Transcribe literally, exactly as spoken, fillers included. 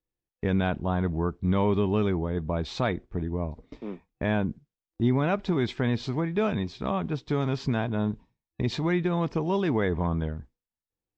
in that line of work know the Lily wave by sight pretty well. Mm. And he went up to his friend. He says, "What are you doing?" He said, "Oh, I'm just doing this and that." And he said, "What are you doing with the Lily wave on there?"